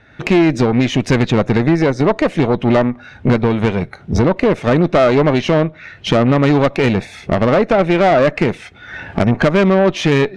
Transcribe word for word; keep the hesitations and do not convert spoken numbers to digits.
קידס או מישהו צוות של הטלוויזיה, זה לא כיף לראות אולם גדול וריק, זה לא כיף. ראינו את היום הראשון שהאמנם היו רק אלף, אבל ראית האווירה, היה כיף. אני מקווה מאוד ש...